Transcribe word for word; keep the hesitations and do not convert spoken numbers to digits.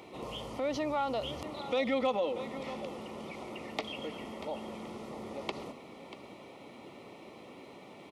Permission granted. Thank you, couple. Thank you, couple. Oh.